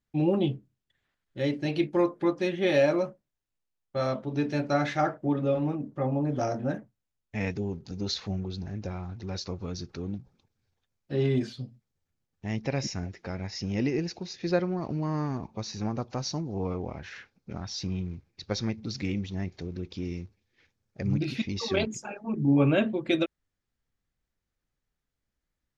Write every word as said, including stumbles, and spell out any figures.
imune, e aí tem que pro- proteger ela para poder tentar achar a cura da para a humanidade, né? É, do, do- dos fungos, né? Da, do Last of Us e tudo. É isso. É interessante, cara. Assim, ele- eles cons- fizeram uma, uma, posso dizer, uma adaptação boa, eu acho. Assim, especialmente dos games, né? E tudo, que é muito difícil. Dificilmente sai uma boa, né? Porque